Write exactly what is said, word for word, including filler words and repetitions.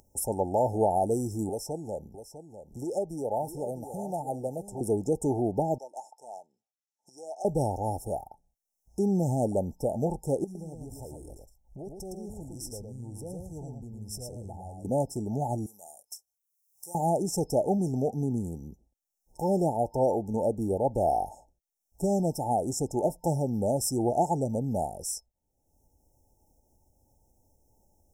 صلى الله عليه وسلم لأبي رافع حين علمته زوجته بعض الأحكام: يا أبا رافع، إنها لم تأمرك إلا بخير. والتاريخ الإسلامي زاخر بالنساء العالمات المعلمات كعائشة أم المؤمنين. قال عطاء بن أبي رباح: كانت عائشة أفقه الناس وأعلم الناس.